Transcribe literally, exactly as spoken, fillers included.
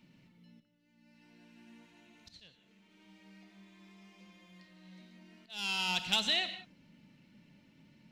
Uh, Kaze?